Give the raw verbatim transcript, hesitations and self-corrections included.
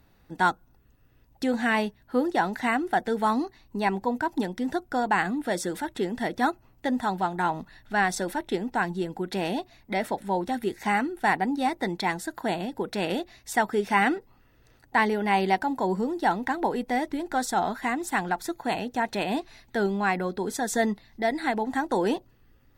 tật. Chương hai, hướng dẫn khám và tư vấn nhằm cung cấp những kiến thức cơ bản về sự phát triển thể chất, tinh thần vận động và sự phát triển toàn diện của trẻ để phục vụ cho việc khám và đánh giá tình trạng sức khỏe của trẻ sau khi khám. Tài liệu này là công cụ hướng dẫn cán bộ y tế tuyến cơ sở khám sàng lọc sức khỏe cho trẻ từ ngoài độ tuổi sơ sinh đến hai mươi bốn tháng tuổi.